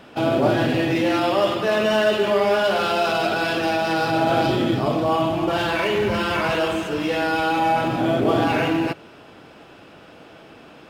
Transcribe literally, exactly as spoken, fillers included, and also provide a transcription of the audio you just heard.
ونجد يا ربنا دعاءنا. اللهم أعنا على الصيام وأعنا